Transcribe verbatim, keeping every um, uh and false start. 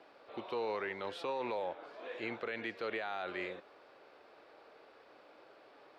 non solo imprenditoriali